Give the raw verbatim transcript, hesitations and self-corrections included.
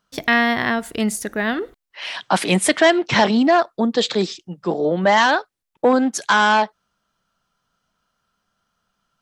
äh, auf Instagram? Auf Instagram Carina-Gromer und äh,